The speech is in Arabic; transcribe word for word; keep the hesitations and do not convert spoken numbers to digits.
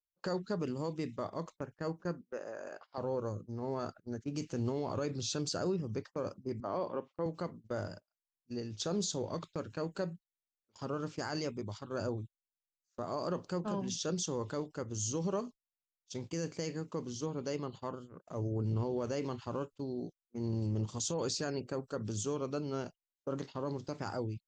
كوكب اللي هو بيبقى اكتر كوكب آه، حرارة، ان هو نتيجة ان هو قريب من الشمس قوي، فبيكتر بيبقى اقرب كوكب آه، للشمس هو اكتر كوكب الحرارة فيه عالية، بيبقى حر قوي. فاقرب كوكب اه. للشمس هو كوكب الزهرة. عشان كده تلاقي كوكب الزهرة دايما حر، او ان هو دايما حرارته من من خصائص يعني كوكب الزهرة ده ان درجة الحرارة مرتفعة قوي.